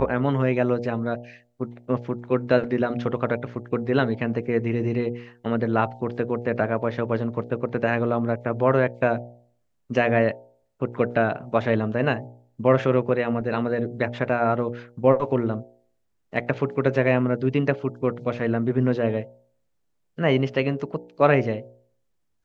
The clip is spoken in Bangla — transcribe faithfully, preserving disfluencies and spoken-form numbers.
এমন হয়ে গেল যে আমরা ফুড ফুড কোর্ট দিলাম, ছোটখাটো একটা ফুড কোর্ট দিলাম, এখান থেকে ধীরে ধীরে আমাদের লাভ করতে করতে টাকা পয়সা উপার্জন করতে করতে দেখা গেল আমরা একটা বড় একটা জায়গায় ফুড কোর্টটা বসাইলাম, তাই না? বড় সড়ো করে আমাদের আমাদের ব্যবসাটা আরো বড় করলাম। একটা ফুড কোর্টের জায়গায় আমরা দুই তিনটা ফুড কোর্ট বসাইলাম বিভিন্ন জায়গায়, না? এই জিনিসটা কিন্তু কত- করাই যায়।